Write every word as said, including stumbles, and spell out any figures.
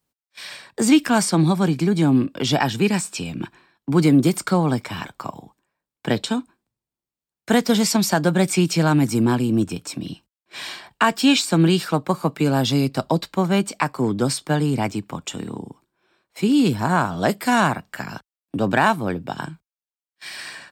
Zvykla som hovoriť ľuďom, že až vyrastiem, budem detskou lekárkou. Prečo? Pretože som sa dobre cítila medzi malými deťmi. A tiež som rýchlo pochopila, že je to odpoveď, akú dospelí radi počujú. Fíha, lekárka, dobrá voľba.